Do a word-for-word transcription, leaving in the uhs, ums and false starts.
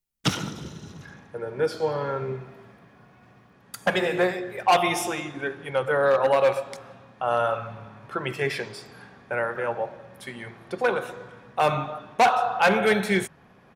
And then this one, I mean, they, obviously, you know, there are a lot of um, permutations that are available to you to play with. Um, but I'm going to